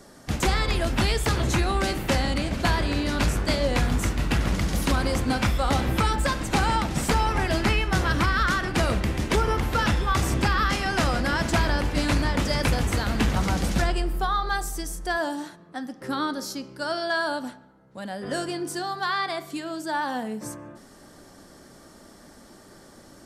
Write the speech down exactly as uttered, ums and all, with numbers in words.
Daddy, of this, I'm not sure if anybody understands. This one is not for folks at home. Sorry to leave my heart to go. Who the fuck wants to die alone? I try to be in that desert sun. My heart is begging for my sister and the kind that she could love. When I look into my nephew's eyes,